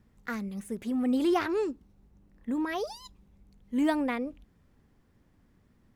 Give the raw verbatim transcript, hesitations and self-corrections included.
อ่านหนังสือพิมพ์วันนี้หรือยังรู้ไหมเรื่องนั้น